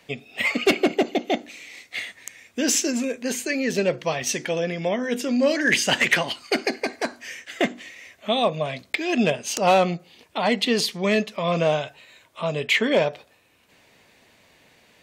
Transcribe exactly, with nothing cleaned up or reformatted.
This isn't, this thing isn't a bicycle anymore. It's a motorcycle. Oh my goodness. Um, I just went on a, on a trip